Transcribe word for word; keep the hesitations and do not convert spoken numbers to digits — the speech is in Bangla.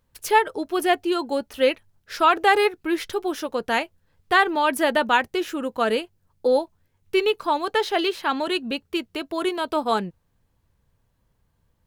কপছাড় উপজাতীয় গোত্রের সর্দারের পৃষ্ঠপোষকতায় তাঁর মর্যাদা বাড়তে শুরু করে ও তিনি ক্ষমতাশালী সামরিক ব্যক্তিত্বে পরিণত হন।